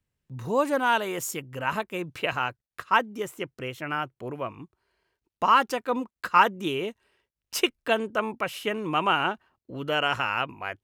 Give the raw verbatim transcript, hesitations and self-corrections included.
भोजनालयस्य ग्राहकेभ्यः खाद्यस्य प्रेषणात् पूर्वं पाचकं खाद्ये छिक्कन्तं पश्यन् मम उदरः मथितः।